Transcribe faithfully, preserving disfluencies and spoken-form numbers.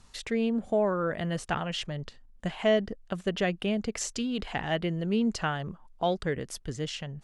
extreme horror and astonishment, the head of the gigantic steed had, in the meantime, altered its position.